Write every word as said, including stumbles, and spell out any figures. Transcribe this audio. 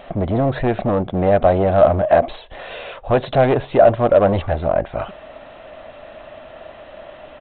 Bedienungshilfen und mehr barrierearme Apps. Heutzutage ist die Antwort aber nicht mehr so einfach.